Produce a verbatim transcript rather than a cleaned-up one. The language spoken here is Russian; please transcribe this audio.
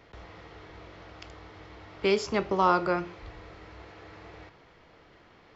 песня плага